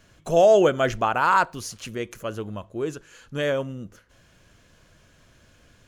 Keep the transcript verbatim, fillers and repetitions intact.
call é mais barato se tiver que fazer alguma coisa. Não é um...